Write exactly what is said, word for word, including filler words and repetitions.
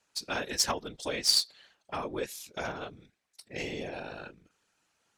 uh, is held in place uh, with um, a um,